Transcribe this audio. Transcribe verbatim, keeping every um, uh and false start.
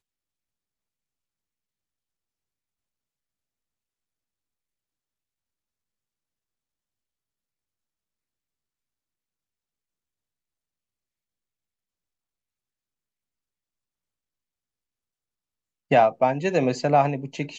Ya bence de mesela hani bu çekiş